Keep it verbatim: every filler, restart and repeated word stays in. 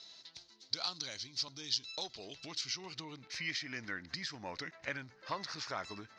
De aandrijving van deze Opel wordt verzorgd door een viercilinder dieselmotor en een handgeschakelde